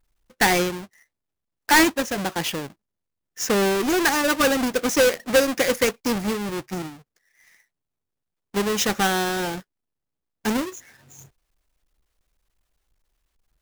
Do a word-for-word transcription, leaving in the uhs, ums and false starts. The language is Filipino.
time kahit na sa bakasyon. So, yun, naalala ko lang dito kasi ganun ka-effective yung routine. Ganun siya ka, ano?